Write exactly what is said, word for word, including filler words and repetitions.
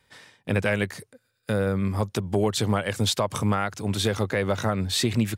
En uiteindelijk um, had de board zeg maar echt een stap gemaakt om te zeggen, oké, okay, we gaan significant